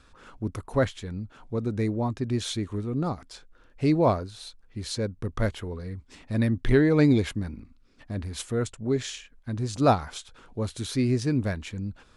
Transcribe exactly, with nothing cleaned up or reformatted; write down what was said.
with the question whether they wanted his secret or not. He was, he said perpetually, an imperial Englishman, and his first wish and his last was to see his invention